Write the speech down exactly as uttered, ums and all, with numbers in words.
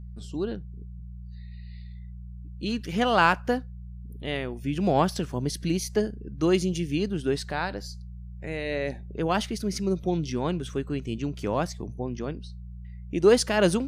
censura. E relata, é, o vídeo mostra de forma explícita, dois indivíduos, dois caras. É, eu acho que eles estão em cima de um ponto de ônibus, foi o que eu entendi, um quiosque, um ponto de ônibus. E dois caras, um